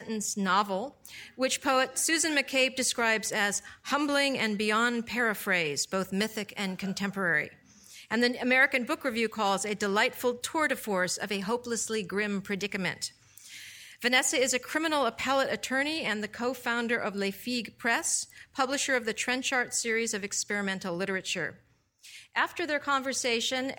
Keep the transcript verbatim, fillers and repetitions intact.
sentence novel, which poet Susan McCabe describes as humbling and beyond paraphrase, both mythic and contemporary. And the American Book Review calls a delightful tour de force of a hopelessly grim predicament. Vanessa is a criminal appellate attorney and the co-founder of Les Figues Press, publisher of the Trenchard series of experimental literature. After their conversation,